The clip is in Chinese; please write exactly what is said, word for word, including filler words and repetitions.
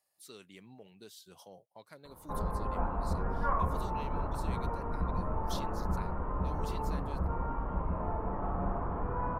者联盟的时候，哦，看那个复仇者联盟的时候，那复仇者联盟不是有一个在打那个无限之战？那无限之战就是